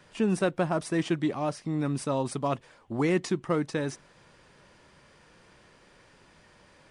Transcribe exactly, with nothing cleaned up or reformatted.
that perhaps they should be asking themselves about where to protest.